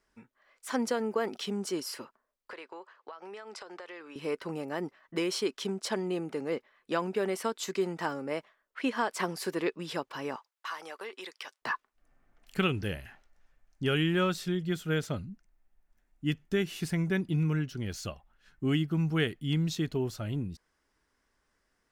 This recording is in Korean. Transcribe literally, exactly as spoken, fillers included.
선전관 김지수, 그리고 왕명 전달을 위해 동행한 내시 김천림 등을 영변에서 죽인 다음에 휘하 장수들을 위협하여 반역을 일으켰다. 그런데 연려실기술에선 이때 희생된 인물 중에서 의금부의 임시도사인